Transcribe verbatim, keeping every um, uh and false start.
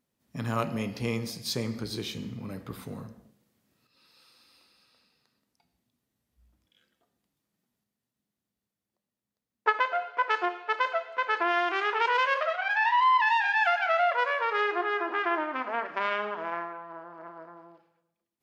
and how it maintains the same position when I perform.